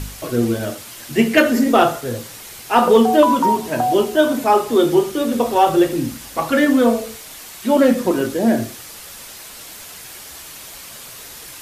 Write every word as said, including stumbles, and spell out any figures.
हुए हैं। दिक्कत इसी बात से है, आप बोलते हो कि झूठ है, बोलते हो कि फालतू है, बोलते हो कि बकवास है, लेकिन पकड़े हुए हो, क्यों नहीं छोड़ देते हैं?